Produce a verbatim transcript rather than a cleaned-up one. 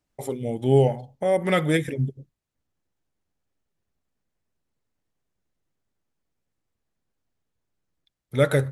في الموضوع، آه، ربنا بيكرم. لا كانت